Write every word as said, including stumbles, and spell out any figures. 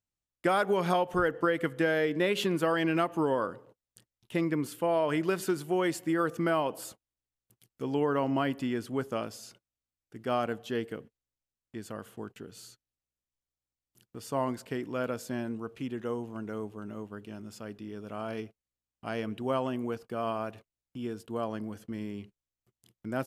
God will help her at break of day. Nations are in an uproar. Kingdoms fall. He lifts his voice. The earth melts. The Lord Almighty is with us. The God of Jacob is our fortress. The songs Kate led us in repeated over and over and over again this idea that I, I am dwelling with God. He is dwelling with me. And that's